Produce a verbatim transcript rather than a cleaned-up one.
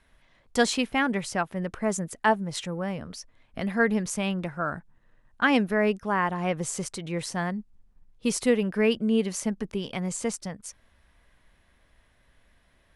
till she found herself in the presence of Mister Williams, and heard him saying to her, "I am very glad I have assisted your son. He stood in great need of sympathy and assistance."